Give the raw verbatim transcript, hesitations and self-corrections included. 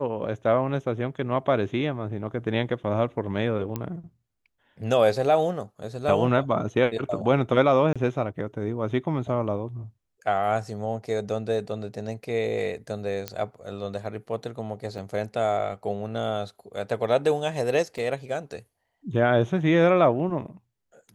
o estaba en una estación que no aparecía, más, sino que tenían que pasar por medio de una. No, esa es la uno, esa es la La uno. una es va- Sí, la cierto. uno. Bueno, entonces la dos es esa la que yo te digo. Así comenzaba la dos, ¿no? Ah, Simón, que es donde, donde tienen que, donde, es- ap- donde Harry Potter como que se enfrenta con unas, cu- ¿te acordás de un ajedrez que era gigante? Ya, esa sí era la uno.